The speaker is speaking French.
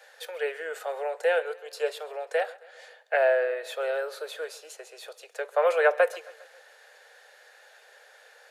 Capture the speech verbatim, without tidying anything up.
que j'avais vu, enfin volontaire, une autre mutilation volontaire, euh, sur les réseaux sociaux aussi, ça c'est sur TikTok. Enfin moi je regarde pas TikTok.